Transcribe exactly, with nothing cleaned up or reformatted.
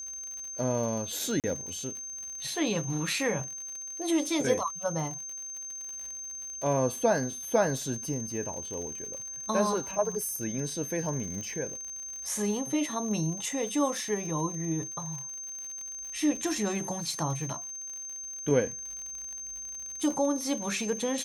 呃，是也不是。是也不是，那就是间接导致了呗。呃，算算是间接导致了，我觉得，但是他这个死因是非常明确的。死因非常明确，就是由于哦，是就是由于攻击导致的。对。就攻击不是一个真实